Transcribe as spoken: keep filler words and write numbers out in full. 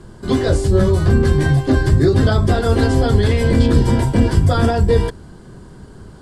Educação, eu trabalho honestamente para defender.